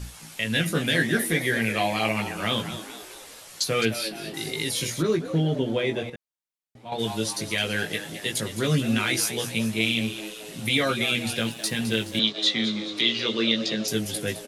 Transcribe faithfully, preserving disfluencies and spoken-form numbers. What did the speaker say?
And then from there, you're figuring it all out on your own. So it's it's just really cool the way that they put all of this together. It, it's a really nice looking game. V R games don't tend to be too visually intensive. They